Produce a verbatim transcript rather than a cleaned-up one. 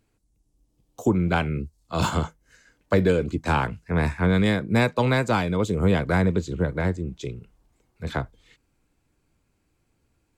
คุณดันเอ่อไปเดินผิดทางใช่ไหมเพราะฉะนั้นเนี่ยแน่ต้องแน่ใจนะว่าสิ่งที่เราอยากได้เนี่ยเป็นสิ่งที่เราอยากได้จริงๆนะครับ